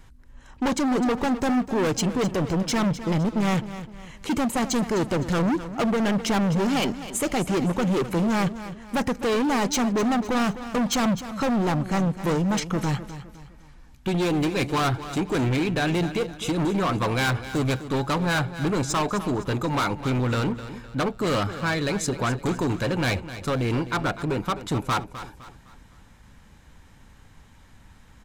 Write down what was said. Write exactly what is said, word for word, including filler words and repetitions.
Một trong những mối quan tâm của chính quyền Tổng thống Trump là nước Nga. Khi tham gia tranh cử Tổng thống, ông Donald Trump hứa hẹn sẽ cải thiện mối quan hệ với Nga. Và thực tế là trong bốn năm qua, ông Trump không làm găng với Moscow. Tuy nhiên, những ngày qua, chính quyền Mỹ đã liên tiếp chĩa mũi nhọn vào Nga từ việc tố cáo Nga đứng đằng sau các vụ tấn công mạng quy mô lớn, đóng cửa hai lãnh sự quán cuối cùng tại nước này, cho đến áp đặt các biện pháp trừng phạt